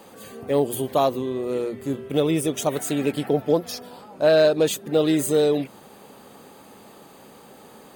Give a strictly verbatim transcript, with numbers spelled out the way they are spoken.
é um resultado uh, que penaliza. Eu gostava de sair daqui com pontos, uh, mas penaliza um